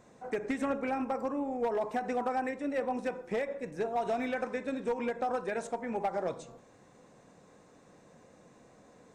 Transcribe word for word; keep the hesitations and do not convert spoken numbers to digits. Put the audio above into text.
तेतीस जन पिला लक्षाधिक टका नहीं से फेक जॉइनिंग लेटर देते जो लेटर जेरक्स कॉपी मो पाखे अच्छी